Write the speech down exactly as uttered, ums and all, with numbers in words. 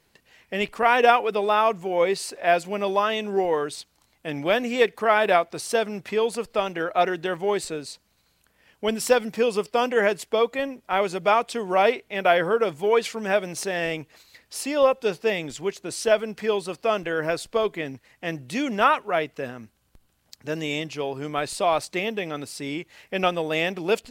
And he cried out with a loud voice, as when a lion roars. And when he had cried out, the seven peals of thunder uttered their voices. When the seven peals of thunder had spoken, I was about to write, and I heard a voice from heaven saying, Seal up the things which the seven peals of thunder have spoken, and do not write them. Then the angel whom I saw standing on the sea and on the land lifted